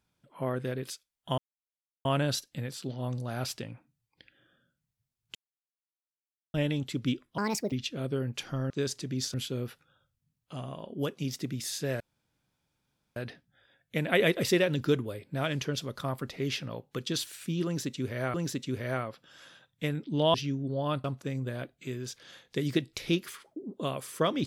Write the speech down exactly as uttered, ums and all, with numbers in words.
are that it's honest and it's long-lasting. Planning to be honest with each other and turn this to be some sort of uh, what needs to be said. And I, I say that in a good way, not in terms of a confrontational, but just feelings that you have, feelings that you have. And long as you want something that is that you could take uh, from each